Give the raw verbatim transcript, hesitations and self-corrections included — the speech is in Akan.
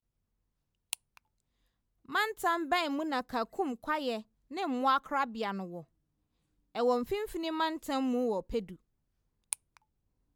Mantam bɛn mu na Kakum kwaeɛ ne mmoa korabea no wɔ. Ɛwɔ mfimfini mantam mu wɔ Pedu.